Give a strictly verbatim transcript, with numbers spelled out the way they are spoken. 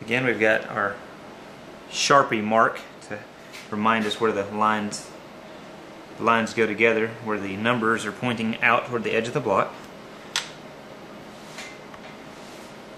Again, we've got our Sharpie mark to remind us where the lines the lines go together, where the numbers are pointing out toward the edge of the block.